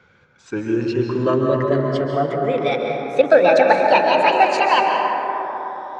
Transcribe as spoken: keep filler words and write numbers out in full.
Seviye şey kullanmaktan çok mantıklı değil de. Simple ya, çok basit yani. Yani saçlar işlemez.